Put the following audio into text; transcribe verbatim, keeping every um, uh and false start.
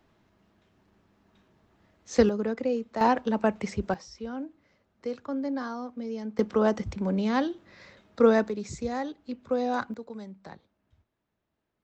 Se logró acreditar la participación del condenado mediante prueba testimonial, prueba pericial y prueba documental.